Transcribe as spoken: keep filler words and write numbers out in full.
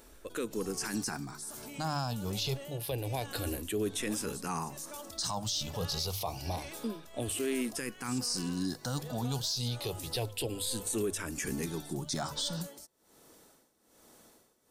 各国的参展嘛，那有一些部分的话，可能就会牵扯到抄袭或者是仿冒。嗯，哦，所以在当时，德国又是一个比较重视智慧产权的一个国家。是。